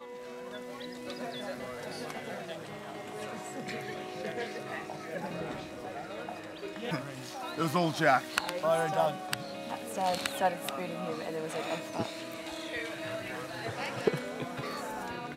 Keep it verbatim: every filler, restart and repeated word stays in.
It was all Jack. Fire done. Dad started spooning him and it was like, oh fuck.